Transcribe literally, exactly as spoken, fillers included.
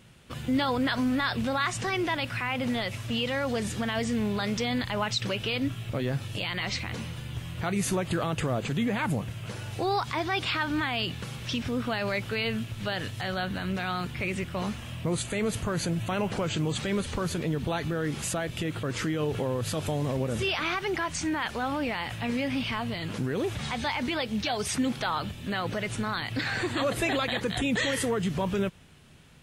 No, not, not the last time that I cried in a theater was when I was in London. I watched Wicked. Oh, yeah? Yeah, and I was crying. How do you select your entourage, or do you have one? Well, I, like, have my people who I work with, but I love them. They're all crazy cool. Most famous person, final question, most famous person in your BlackBerry sidekick or trio or cell phone or whatever? See, I haven't gotten to that level yet. I really haven't. Really? I'd, I'd be like, yo, Snoop Dogg. No, but it's not. I would think, like, at the Teen Choice Awards, you bump into